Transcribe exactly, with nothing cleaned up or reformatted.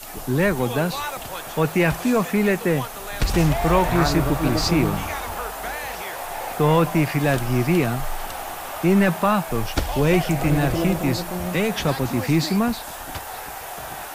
λέγοντας ότι αυτή οφείλεται στην πρόκληση του πλησίου. Το ότι η φιλαργυρία είναι πάθος που έχει την αρχή της έξω από τη φύση μας